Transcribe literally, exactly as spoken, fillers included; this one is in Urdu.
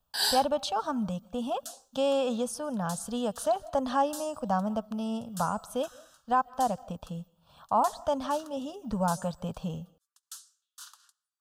پیارے بچوں، ہم دیکھتے ہیں کہ یسوع ناصری اکثر تنہائی میں خداوند اپنے باپ سے رابطہ رکھتے تھے اور تنہائی میں ہی دعا کرتے تھے۔